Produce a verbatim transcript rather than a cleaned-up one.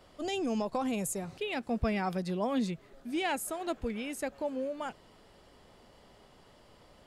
Nenhuma ocorrência. Quem acompanhava de longe via a ação da polícia como uma